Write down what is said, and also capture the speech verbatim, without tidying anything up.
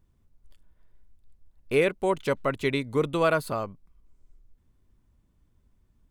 airport Chapparchiri Gurdwara Sahib